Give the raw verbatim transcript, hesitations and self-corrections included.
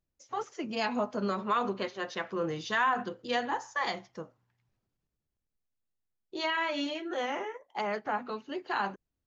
Se fosse seguir a rota normal do que a gente já tinha planejado, ia dar certo. E aí, né, é, tá complicado.